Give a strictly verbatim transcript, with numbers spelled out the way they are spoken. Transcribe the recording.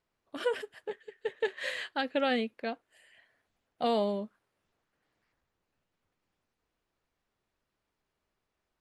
아, 그러니까. 어,